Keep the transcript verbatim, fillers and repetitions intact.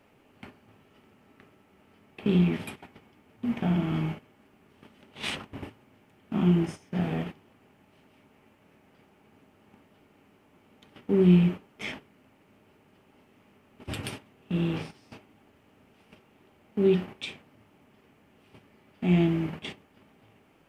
Give the answer with his wit and